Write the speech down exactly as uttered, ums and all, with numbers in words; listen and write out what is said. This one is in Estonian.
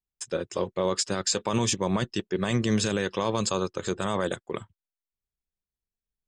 seda, et laupäevaks tehakse panus juba Matipi mängimisele ja Klaavan saadetakse täna väljakule.